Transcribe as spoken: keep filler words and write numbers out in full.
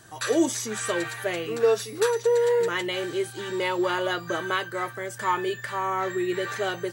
Oh, she's so fake. You know she got that. My name is Emanuela, but my girlfriends call me Kari. The club is